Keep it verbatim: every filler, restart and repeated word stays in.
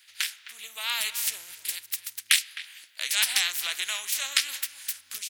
Pulling wide circuit. I got hands like an ocean. Push